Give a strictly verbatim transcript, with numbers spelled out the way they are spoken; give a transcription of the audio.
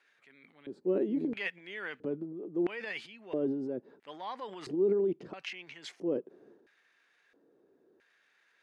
when it, well, you can get near it, but the way that he was is that the lava was literally touching his foot.